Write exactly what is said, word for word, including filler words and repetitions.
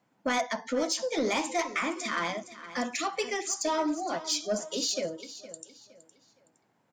While approaching the Lesser Antilles, a tropical storm watch was issued.